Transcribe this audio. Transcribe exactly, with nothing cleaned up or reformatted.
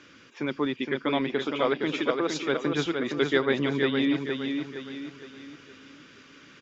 politica, economica e sociale coincide con la salvezza in Gesù Cristo, che è il regno degli